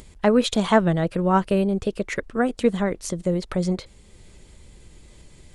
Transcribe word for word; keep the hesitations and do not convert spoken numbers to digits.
I wish to heaven I could walk in and take a trip right through the hearts of those present.